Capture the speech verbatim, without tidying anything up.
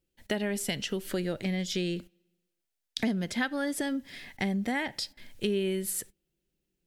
that are essential for your energy and metabolism, and that is